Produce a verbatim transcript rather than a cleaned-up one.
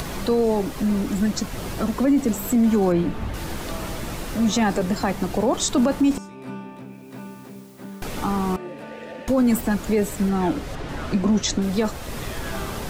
то, значит, руководитель с семьей уезжает отдыхать на курорт, чтобы отметить. А пони, соответственно, игрушечный уехал